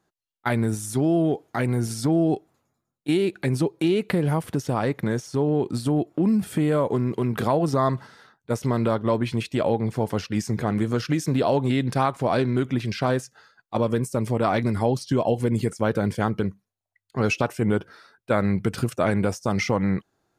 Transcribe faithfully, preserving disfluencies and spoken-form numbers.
eine so, eine so, e- ein so ekelhaftes Ereignis, so, so unfair und, und grausam, dass man da, glaube ich, nicht die Augen vor verschließen kann. Wir verschließen die Augen jeden Tag vor allem möglichen Scheiß, aber wenn es dann vor der eigenen Haustür, auch wenn ich jetzt weiter entfernt bin, äh, stattfindet, dann betrifft einen das dann schon